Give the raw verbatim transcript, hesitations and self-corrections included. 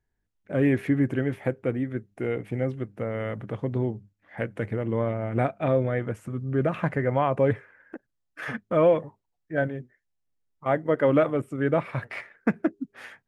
اي في بيترمي في حته دي بت... في ناس بت... بتاخده في حته كده اللي هو لا ما بس بيضحك يا جماعه طيب. اه يعني عاجبك او لا بس بيضحك.